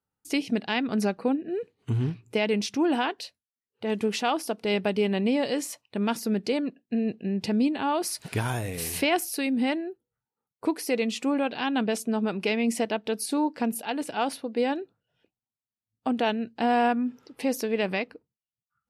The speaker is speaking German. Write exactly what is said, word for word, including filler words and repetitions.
mit einem unserer Kunden, mhm. der den Stuhl hat, der du schaust, ob der bei dir in der Nähe ist, dann machst du mit dem einen Termin aus, geil, fährst zu ihm hin, guckst dir den Stuhl dort an, am besten noch mit dem Gaming-Setup dazu, kannst alles ausprobieren und dann ähm, fährst du wieder weg